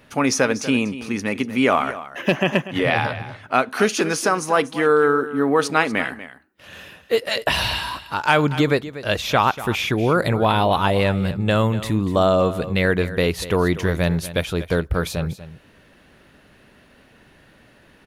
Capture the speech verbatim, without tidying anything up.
twenty seventeen, please make it V R. Yeah. Uh, Christian, this sounds like your your worst nightmare. It, it, I would give it a shot for sure, and while I am known to love narrative-based, story-driven, especially third-person